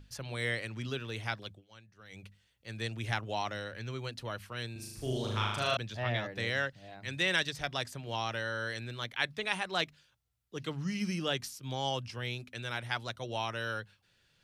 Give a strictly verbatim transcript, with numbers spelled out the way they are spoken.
somewhere, and we literally had like one drink, and then we had water, and then we went to our friend's pool and hot tub and just there hung out there. Yeah. And then I just had like some water, and then like I think I had like like a really like small drink, and then I'd have like a water.